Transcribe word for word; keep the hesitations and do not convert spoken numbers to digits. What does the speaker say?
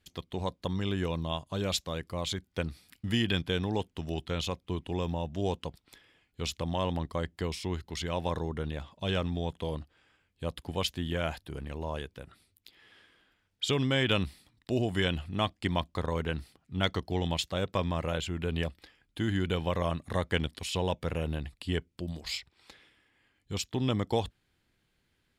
tuhatta miljoonaa ajasta aikaa sitten viidenteen ulottuvuuteen sattui tulemaan vuoto, josta maailmankaikkeus suihkusi avaruuden ja ajan muotoon jatkuvasti jäähtyen ja laajeten. Se on meidän puhuvien nakkimakkaroiden näkökulmasta epämääräisyyden ja tyhjyyden varaan rakennettu salaperäinen kieppumus. Jos tunnemme kohta